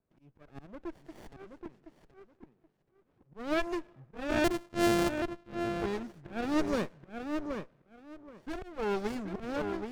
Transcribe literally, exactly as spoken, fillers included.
One bad went, bad went, bad went. Similarly, one